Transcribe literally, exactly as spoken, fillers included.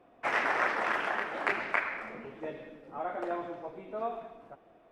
Bien, ahora cambiamos un poquito.